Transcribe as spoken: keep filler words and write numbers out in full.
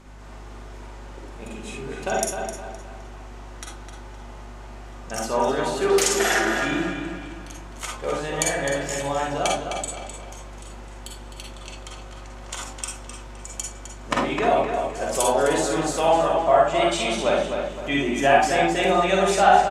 Making sure it's tight. That's all there is to it. The key goes in there and everything lines up. There you go. That's all there is to installing an R J cheese wedge. Do the exact same thing on the other side.